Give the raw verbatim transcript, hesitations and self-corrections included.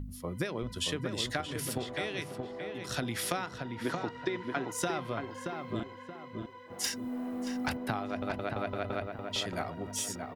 זהו, היום אתה יושב בלשכה מפוארת, חליפה, וחותם על צו, אתר של הערוץ.